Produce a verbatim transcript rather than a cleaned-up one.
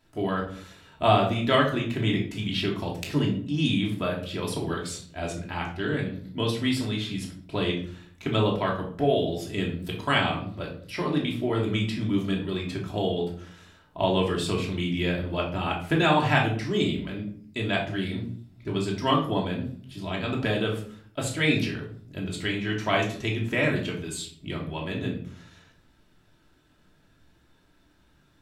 for uh, the darkly comedic T V show called Killing Eve, but she also works as an actor, and most recently she's played Camilla Parker Bowles in The Crown. But shortly before the Me Too movement really took hold all over social media and whatnot, Fennell had a dream, and in that dream, there was a drunk woman. She's lying on the bed of a stranger, and the stranger tries to take advantage of this young woman, and